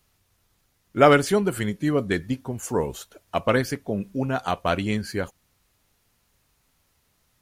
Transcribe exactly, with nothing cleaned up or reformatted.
La versión definitiva de Deacon Frost aparece con una apariencia